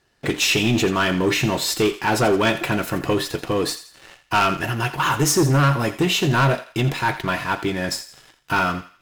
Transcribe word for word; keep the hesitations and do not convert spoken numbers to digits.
a change in my emotional state as I went kind of from post to post. Um, and I'm like, wow, this is not like, this should not impact my happiness. Um,